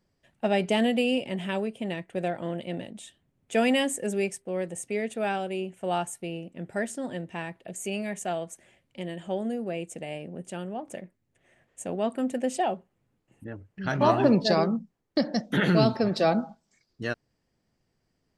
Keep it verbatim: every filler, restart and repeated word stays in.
of identity and how we connect with our own image. Join us as we explore the spirituality, philosophy, and personal impact of seeing ourselves in a whole new way today with John Walter. So welcome to the show. Yeah. Hi, welcome, John. Welcome, John. Yeah.